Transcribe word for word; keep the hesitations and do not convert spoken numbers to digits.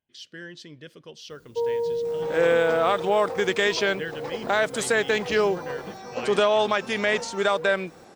Experiencing difficult circumstances. Uh, hard work, dedication. I have to say thank you to the, all my teammates. Without them,